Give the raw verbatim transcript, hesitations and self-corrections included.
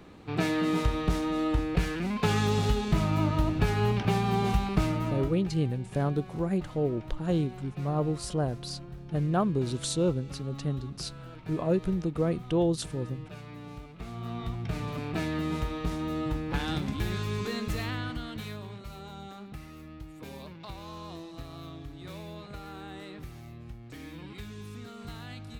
They went in and found a great hall paved with marble slabs, and numbers of servants in attendance, who opened the great doors for them.